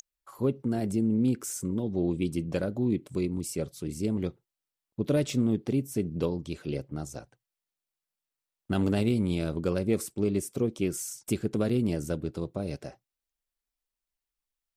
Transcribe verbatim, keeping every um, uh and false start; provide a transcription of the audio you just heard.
хоть на один миг снова увидеть дорогую твоему сердцу землю, утраченную тридцать долгих лет назад. На мгновение в голове всплыли строки стихотворения забытого поэта.